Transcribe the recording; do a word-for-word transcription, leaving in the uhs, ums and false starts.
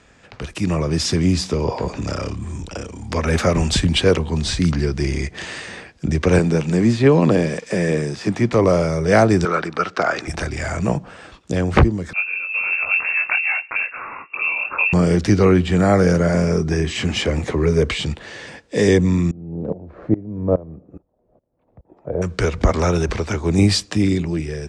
Per chi non l'avesse visto, eh, vorrei fare un sincero consiglio di, di prenderne visione. Eh, si intitola Le ali della libertà in italiano, è un film che il titolo originale era The Shawshank Redemption, è un film eh, per parlare dei protagonisti. Lui è